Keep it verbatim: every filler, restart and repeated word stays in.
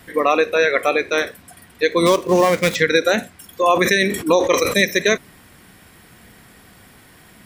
बढ़ा लेता है या घटा लेता है या कोई और प्रोग्राम इसमें छेड़ देता है, तो आप इसे लॉक कर सकते हैं। इससे क्या